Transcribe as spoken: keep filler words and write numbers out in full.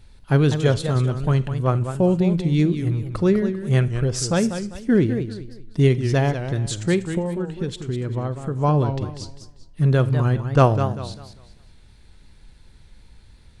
I was just on the point of unfolding to you in clear and precise theories the exact and straightforward history of our frivolities and of my dullness.